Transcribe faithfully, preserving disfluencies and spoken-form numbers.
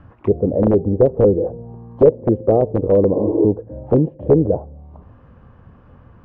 gibt am Ende dieser Folge. Jetzt viel Spaß mit Raul im Aufzug und Schindler.